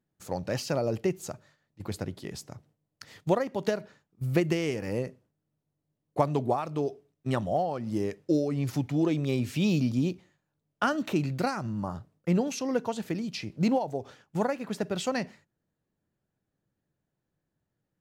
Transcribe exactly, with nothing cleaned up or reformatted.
fronte, essere all'altezza di questa richiesta. Vorrei poter vedere, quando guardo mia moglie o in futuro i miei figli, anche il dramma e non solo le cose felici. Di nuovo, vorrei che queste persone